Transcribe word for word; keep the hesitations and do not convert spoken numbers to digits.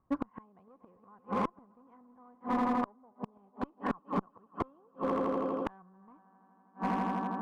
Rất là hay, bạn giới thiệu theo hát thành tiếng Anh thôi của một nhà triết học nổi tiếng.